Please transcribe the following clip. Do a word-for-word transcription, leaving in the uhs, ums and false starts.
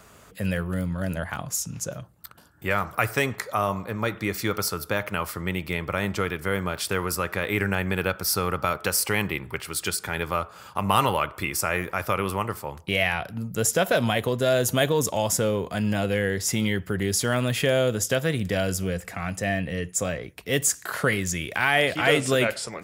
in their room or in their house. And so, yeah, I think um, it might be a few episodes back now for Minigame, but I enjoyed it very much. There was like an eight or nine minute episode about Death Stranding, which was just kind of a, a monologue piece. I, I thought it was wonderful. Yeah, the stuff that Michael does, Michael's also another senior producer on the show. The stuff that he does with content, it's like, it's crazy. I, I like, excellent